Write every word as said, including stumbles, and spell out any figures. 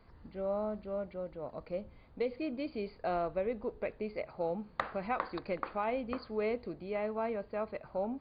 Draw, draw, draw, draw. Okay, basically this is a very good practice at home. Perhaps you can try this way to D I Y yourself at home.